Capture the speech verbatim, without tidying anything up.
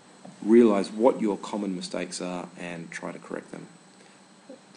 Realize what your common mistakes are and try to correct them.